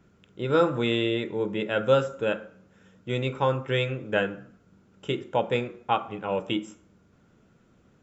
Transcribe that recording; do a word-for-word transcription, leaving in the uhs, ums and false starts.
even we would be averse to unicorn drink that keeps popping up in our feeds